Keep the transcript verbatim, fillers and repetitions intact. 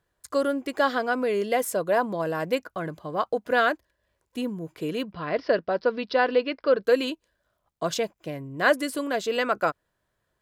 करून तिका हांगां मेळिल्ल्या सगळ्या मोलादीक अणभवां उपरांत ती मुखेली भायर सरपाचो विचार लेगीत करतली अशें केन्नाच दिसूंक नाशिल्लें म्हाका.